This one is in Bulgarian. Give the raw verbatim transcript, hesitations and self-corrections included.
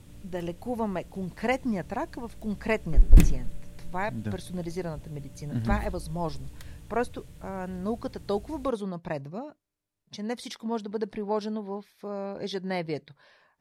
да лекуваме конкретният рак в конкретният пациент. Това е да. персонализираната медицина. Mm-hmm. Това е възможно. Просто а, науката толкова бързо напредва, че не всичко може да бъде приложено в а, ежедневието.